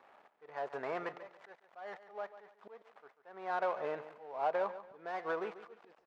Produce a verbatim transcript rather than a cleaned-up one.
It has an ambidextrous bias selector switch for semi-auto and full auto. The mag release switch is